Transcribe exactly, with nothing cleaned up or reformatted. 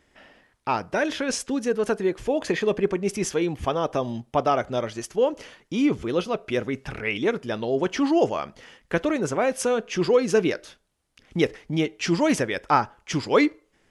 А дальше студия двадцатый век Fox решила преподнести своим фанатам подарок на Рождество и выложила первый трейлер для нового «Чужого», который называется «Чужой завет». Нет, не «Чужой завет», а «Чужой».